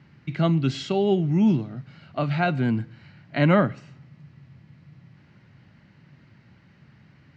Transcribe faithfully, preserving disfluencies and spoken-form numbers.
become the sole ruler of heaven and earth.